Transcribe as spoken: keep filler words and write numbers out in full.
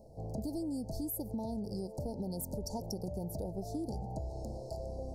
giving you peace of mind that your equipment is protected against overheating.